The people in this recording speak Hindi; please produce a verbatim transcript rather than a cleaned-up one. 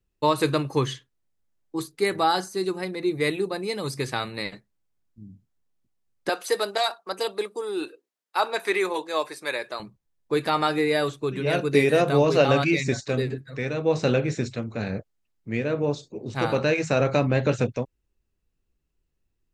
बॉस एकदम खुश। उसके बाद से जो भाई मेरी वैल्यू बनी है ना उसके सामने, हम्म। तब से बंदा मतलब बिल्कुल, अब मैं फ्री होके ऑफिस में रहता हूँ। कोई काम आ गया उसको जूनियर यार को दे तेरा देता हूँ, बॉस कोई काम अलग आ ही गया इंटर्न को सिस्टम, दे देता हूँ। तेरा बॉस अलग ही सिस्टम का है। मेरा बॉस, उसको पता हाँ। है कि सारा काम मैं कर सकता हूँ।